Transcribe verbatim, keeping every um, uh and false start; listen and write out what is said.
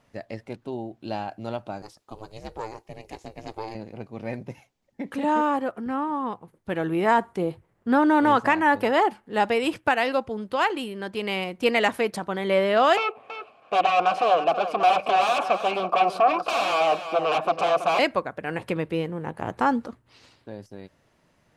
O sea, es que tú la, no la pagas. Como aquí se paga, tienen que hacer que se pague recurrente. Claro, no, pero olvídate. No, no, no, acá nada que Exacto. ver. La pedís para algo puntual y no tiene, tiene la fecha, ponele de hoy. Pero no sé, la próxima vez que vas o que alguien consulta, tiene la fecha de esa época, pero no es que me piden una cada tanto. Sí, sí.